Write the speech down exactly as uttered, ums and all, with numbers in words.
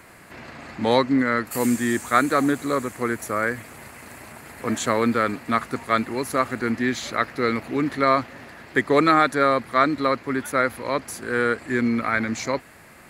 Morgen äh, kommen die Brandermittler der Polizei und schauen dann nach der Brandursache, denn die ist aktuell noch unklar. Begonnen hat der Brand laut Polizei vor Ort äh, in einem Shop.